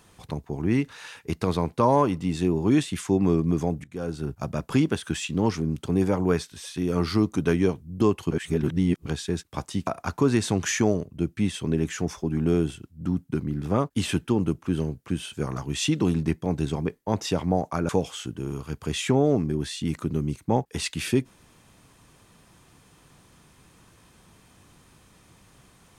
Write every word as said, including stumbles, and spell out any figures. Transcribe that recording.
important pour lui. Et de temps en temps, il disait aux Russes, il faut me, me vendre du gaz à bas prix parce que sinon, je vais me tourner vers l'Ouest. C'est un jeu que d'ailleurs d'autres, puisqu'elle le dit, R S S pratique. À, à cause des sanctions, depuis son élection frauduleuse d'août deux mille vingt, il se tourne de plus en plus vers la Russie, dont il dépend désormais entièrement à la force de répression, mais aussi économiquement. Et ce qui fait